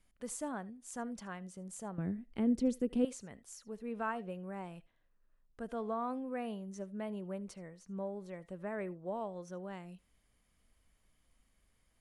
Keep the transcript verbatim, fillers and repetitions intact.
The sun, sometimes in summer, enters the casements with reviving ray, but the long rains of many winters moulder the very walls away.